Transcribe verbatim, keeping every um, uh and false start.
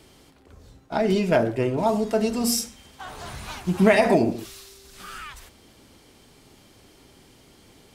Aí, velho, ganhou a luta ali dos Dragon.